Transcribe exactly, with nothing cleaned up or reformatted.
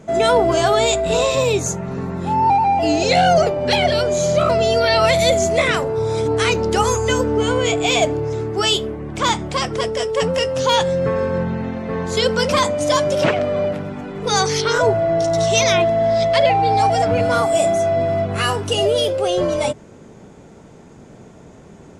No, well, it is. You better show me where it is now. I don't know where it is. Wait, cut, cut, cut, cut, cut, cut, cut. Super cut, stop the camera. Well, how can I? I don't even know where the remote is. How can he bring me like